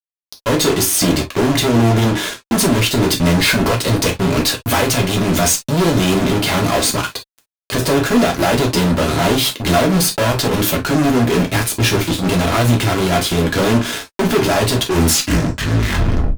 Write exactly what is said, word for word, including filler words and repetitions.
Heute ist sie Diplom-Theologin und sie möchte mit Menschen Gott entdecken und weitergeben, was ihr Leben im Kern ausmacht. Christel Köhler leitet den Bereich Glaubensorte und Verkündigung im Erzbischöflichen Generalvikariat hier in Köln und begleitet uns